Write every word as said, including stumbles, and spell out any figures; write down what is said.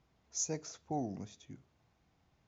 секс полностью